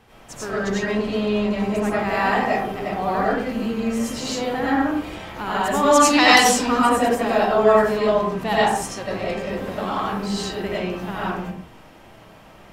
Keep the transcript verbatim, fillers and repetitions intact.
For drinking and things like that, that, that water could be used to ship them. Uh, as well as we had some concepts of a, a water-filled vest that they could put on should they um,